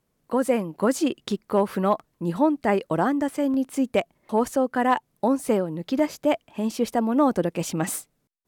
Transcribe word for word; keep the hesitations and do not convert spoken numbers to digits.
ごぜんごじキックオフの日本対オランダ戦について放送から音声を抜き出して編集したものをお届けします。